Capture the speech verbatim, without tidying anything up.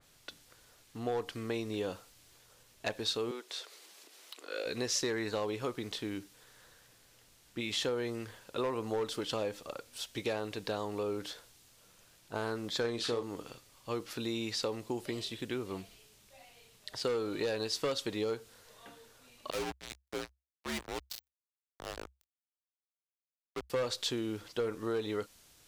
Mod Mania episode. Uh, in this series I'll be hoping to be showing a lot of mods which I've, I've began to download and showing you some, hopefully some cool things you could do with them. So yeah, in this first video I will be showing three mods. The first two don't really require